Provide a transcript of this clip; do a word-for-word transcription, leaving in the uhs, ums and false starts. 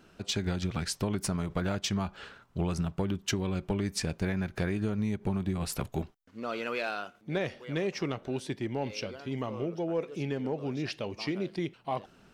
gađala ih stolicama i upaljačima, ulaz na poljud čuvala je policija, trener Carillo nije ponudio ostavku. Ne, neću napustiti momčad, imam ugovor i ne mogu ništa učiniti. Ako